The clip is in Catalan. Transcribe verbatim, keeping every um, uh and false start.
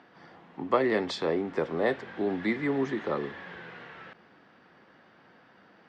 Va llançar a Internet un vídeo musical.